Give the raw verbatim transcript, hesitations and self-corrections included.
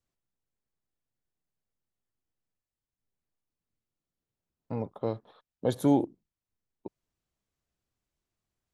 Ok. Mas tu,